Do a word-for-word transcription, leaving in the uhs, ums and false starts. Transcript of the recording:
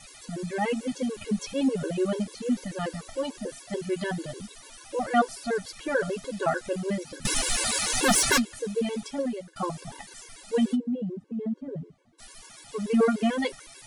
and drags it in continually when its use is either pointless and redundant, or else serves purely to darken wisdom. He speaks of the Antillian complex when he means the Antilles. From the organic